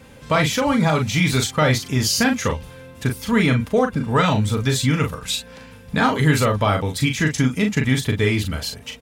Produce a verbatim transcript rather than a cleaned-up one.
by showing how Jesus Christ is central to three important realms of this universe. Now here's our Bible teacher to introduce today's message.